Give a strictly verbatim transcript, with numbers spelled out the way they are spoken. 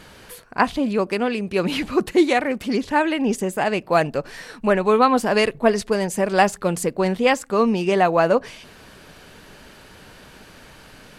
Hace yo que no limpio mi botella reutilizable ni se sabe cuánto. Bueno, pues vamos a ver cuáles pueden ser las consecuencias con Miguel Aguado.